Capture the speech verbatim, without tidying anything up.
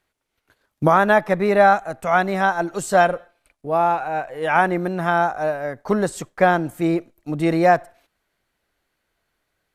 معاناة كبيرة تعانيها الأسر ويعاني منها كل السكان في مديريات